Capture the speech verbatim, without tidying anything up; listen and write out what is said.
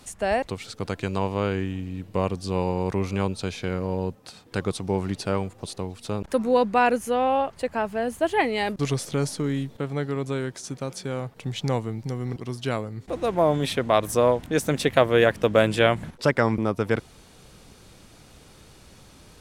To wszystko takie nowe i bardzo różniące się od tego, co było w liceum, w podstawówce. To było bardzo ciekawe zdarzenie. Dużo stresu i pewnego rodzaju ekscytacja czymś nowym, nowym rozdziałem. Podobało mi się bardzo. Jestem ciekawy, jak to będzie. Czekam na te wielkie